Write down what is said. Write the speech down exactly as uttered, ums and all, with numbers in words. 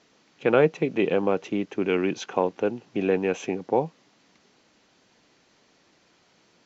can I take the M R T to the Ritz Carlton Millenia Singapore